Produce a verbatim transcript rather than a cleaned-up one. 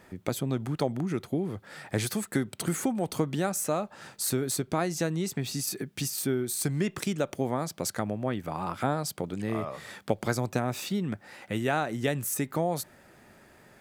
passion de bout en bout, je trouve. Et je trouve que Truffaut montre bien ça, ce, ce parisianisme et puis, puis ce, ce mépris de la province, parce qu'à un moment, il va à Reims pour, donner, ah. pour présenter un film. Et il y a, y a une séquence